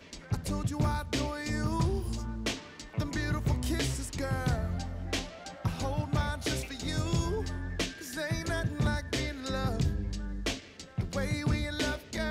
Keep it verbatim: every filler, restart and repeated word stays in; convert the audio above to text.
I told you I adore you, them beautiful kisses, girl. I hold mine just for you, 'cause ain't nothing like being in love. The way we in love, girl.